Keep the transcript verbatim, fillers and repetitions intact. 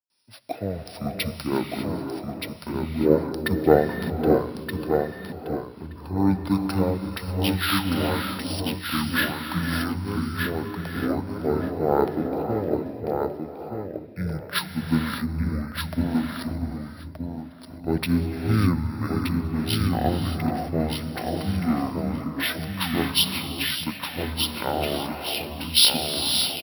Coffee together, and walked about the dock, about the dock, and heard the captain's assurance that they would be in the port by five o'clock, five o'clock, each with an each birthday. But in him, but in his undefined fear, which he trusted the coming hours of his